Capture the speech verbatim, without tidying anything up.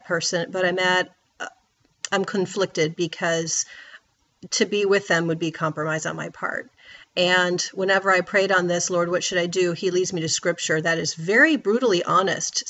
person, but I'm at, uh, I'm conflicted because to be with them would be compromise on my part. And whenever I prayed on this, Lord, what should I do? He leads me to scripture that is very brutally honest,